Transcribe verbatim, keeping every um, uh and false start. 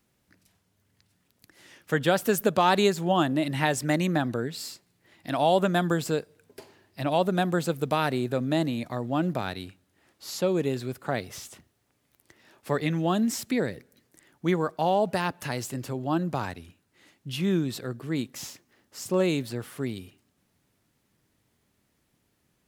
For just as the body is one and has many members, and all the members of, and all the members of the body, though many, are one body, so it is with Christ. For in one Spirit we were all baptized into one body, Jews or Greeks, slaves or free,